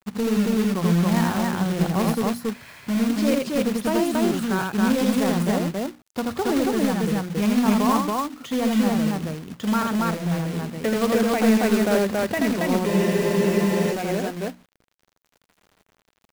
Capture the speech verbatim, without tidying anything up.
nie tylko mnie, ale osób, gdzie kiedy wstaję z łóżka i myję zęby, to kto myje te zęby? Janina Bo czy Janina Nadej? Czy Marta Nadej? To jest w ogóle fajnie, fajnie to pytanie, bo myje zęby.